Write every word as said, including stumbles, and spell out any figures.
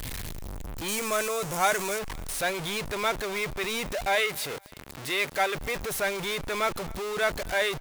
ई मनोधर्म संगीतमक विपरीत अछि जे कल्पित संगीतमक पूरक अछि।